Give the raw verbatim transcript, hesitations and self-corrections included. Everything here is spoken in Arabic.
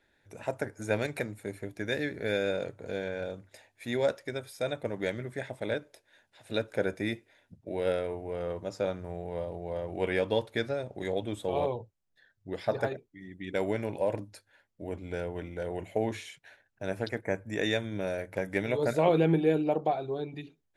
حتى زمان كان في في ابتدائي، آه، آه، في وقت كده في السنة كانوا بيعملوا فيه حفلات، حفلات كاراتيه و- ومثلا و- و- ورياضات كده، ويقعدوا يصوروا، اه، دي وحتى كانوا حقيقة. بي- بيلونوا الأرض وال وال والحوش. أنا فاكر كانت دي أيام، آه، كانت جميلة، وكان ويوزعوا أقلام اللي هي الاربع الوان دي.